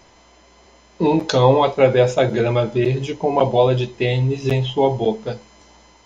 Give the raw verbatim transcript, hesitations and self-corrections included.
Um cão atravessa a grama verde com uma bola de tênis em sua boca.